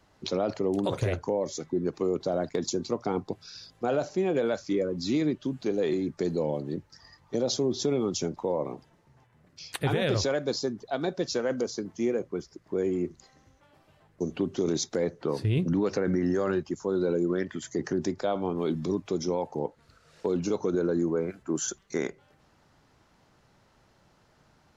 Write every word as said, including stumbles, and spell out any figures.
tra l'altro uno okay. che è corsa, quindi puoi ruotare anche il centrocampo, ma alla fine della fiera giri tutti le, i pedoni e la soluzione non c'è ancora. È a, me piacerebbe senti- a me piacerebbe sentire questi, quei, con tutto il rispetto, sì? due o tre milioni di tifosi della Juventus che criticavano il brutto gioco o il gioco della Juventus e